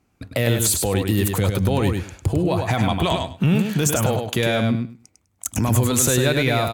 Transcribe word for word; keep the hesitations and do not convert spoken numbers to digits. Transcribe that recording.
Elfsborg I F K Göteborg på hemmaplan. Mm, det stämmer. Och eh, man får väl säga det att